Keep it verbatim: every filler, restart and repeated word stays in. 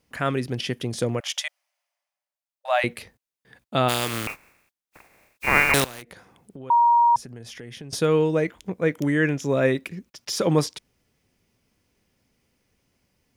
comedy's been shifting so much too. Like, um, like what administration? So like, like weird and it's like it's almost